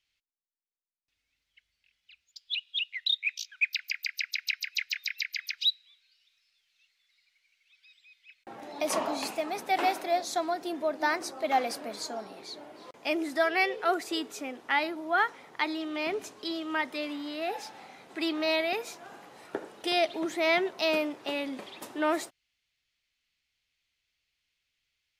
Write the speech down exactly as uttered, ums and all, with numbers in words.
Els ecosistemes terrestres són molt importants per a les persones. Ens donen oxigen, aigua, aliments i matèries primeres que usem en el nostre